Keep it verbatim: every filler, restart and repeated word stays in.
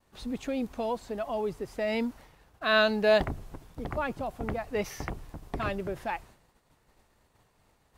between posts are not always the same, and uh, you quite often get this kind of effect.